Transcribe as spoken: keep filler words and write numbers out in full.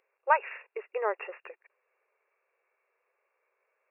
Life is inartistic.